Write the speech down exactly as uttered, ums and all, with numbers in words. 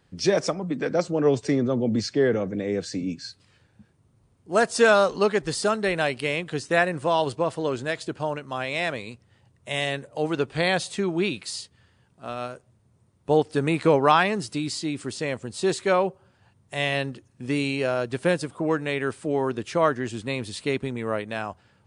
Jets, I'm gonna be that's one of those teams I'm gonna be scared of in the A F C East. Let's uh, look at the Sunday night game because that involves Buffalo's next opponent, Miami. And over the past two weeks, uh, both DeMeco Ryans, D C for San Francisco, and the uh, defensive coordinator for the Chargers, whose name's escaping me right now,